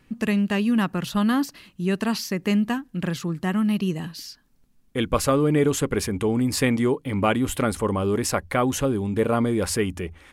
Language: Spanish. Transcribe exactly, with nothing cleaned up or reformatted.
treinta y una personas y otras setenta resultaron heridas. El pasado enero se presentó un incendio en varios transformadores a causa de un derrame de aceite,